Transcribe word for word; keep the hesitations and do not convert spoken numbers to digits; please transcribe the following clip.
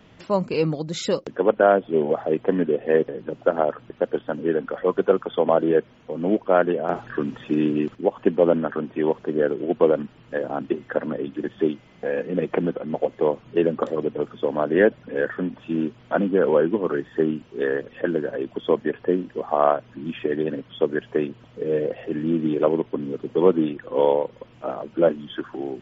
telefoonka ee Muqdisho. Gabadhaas waxay ka mid ahayd gabdhaha ka tirsan ciidanka xoogga dalka Soomaaliyeed oo nagu qaali ah runtii waqti badan runtii waqtigeeda ugu badan ee aan dhihi karna ay jirisay inay ka mid noqoto ciidanka xoogga dalka Soomaaliyeed. Runtii aniga waa igu horeysay xilliga ay ku soo biirtay waxa ii sheegay inay ku soo biirtay xilliyadii labada kun iyo toddobadii oo Abdullahi Yusuf